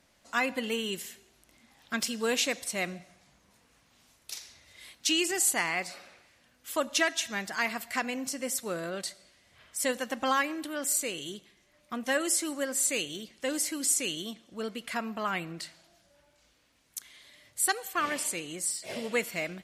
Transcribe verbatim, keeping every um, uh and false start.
I believe. And he worshipped him. Jesus said, for judgment I have come into this world, so that the blind will see, and those who will see, those who see will become blind. Some Pharisees who were with him